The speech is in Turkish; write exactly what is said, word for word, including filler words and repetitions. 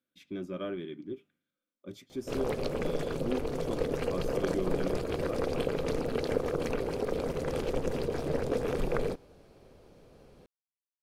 ilişkine zarar verebilir. Açıkçası e, bu çok fazla görülen